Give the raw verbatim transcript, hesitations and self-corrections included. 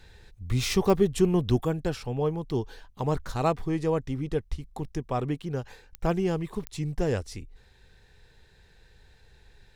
বিশ্বকাপের জন্য দোকানটা সময়মতো আমার খারাপ হয়ে যাওয়া টিভিটা ঠিক করতে পারবে কিনা তা নিয়ে আমি খুব চিন্তায় আছি।